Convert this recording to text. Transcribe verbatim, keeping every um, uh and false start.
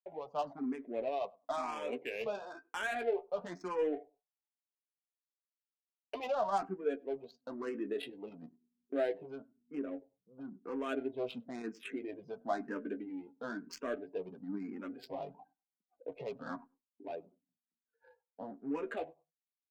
was, I was going to make one up. Um, oh, okay. But I haven't. Okay, so I mean, there are a lot of people that are just elated that she's leaving, right? Because you know, a lot of the Joshi fans treat it as if like W W E or starting as W W E, and I'm just like, okay, bro, like, um, what a couple.